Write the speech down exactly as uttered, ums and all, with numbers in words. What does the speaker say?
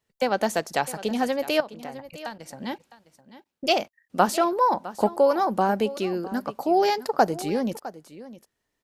で私たちじゃあ先に始めてよみたいな言ったんですよね。で場所もここのバーベキューなんか公園とかで自由に